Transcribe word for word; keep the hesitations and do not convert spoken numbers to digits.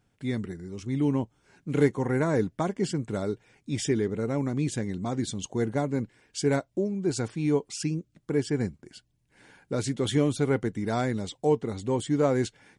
septiembre de dos mil uno, recorrerá el Parque Central y celebrará una misa en el Madison Square Garden, será un desafío sin precedentes. La situación se repetirá en las otras dos ciudades